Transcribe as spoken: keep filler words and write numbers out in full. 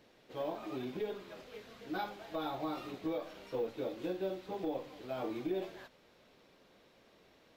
Có Ủy viên năm bà Hoàng Thị Phượng, Tổ trưởng Nhân dân số một là Ủy viên.